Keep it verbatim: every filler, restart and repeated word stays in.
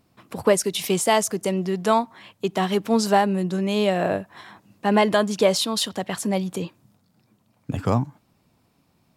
pourquoi est-ce que tu fais ça, ce que tu aimes dedans, et ta réponse va me donner euh, pas mal d'indications sur ta personnalité. D'accord.